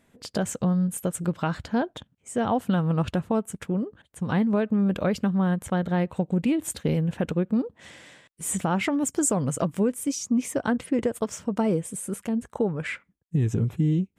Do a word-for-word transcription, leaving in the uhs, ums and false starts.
das uns dazu gebracht hat, diese Aufnahme noch davor zu tun. Zum einen wollten wir mit euch nochmal zwei, drei Krokodilstränen verdrücken. Es war schon was Besonderes, obwohl es sich nicht so anfühlt, als ob es vorbei ist. Es ist ganz komisch. Nee, ist irgendwie